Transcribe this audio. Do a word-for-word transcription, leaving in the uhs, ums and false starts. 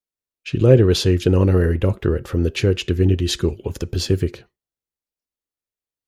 She later received an honorary doctorate from the Church Divinity School of the Pacific.